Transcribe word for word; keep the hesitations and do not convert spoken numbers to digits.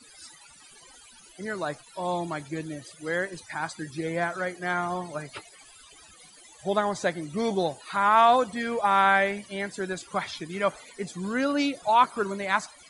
And you're like, oh my goodness, where is Pastor Jay at right now? Like, hold on one second. Google, how do I answer this question? You know, it's really awkward when they ask,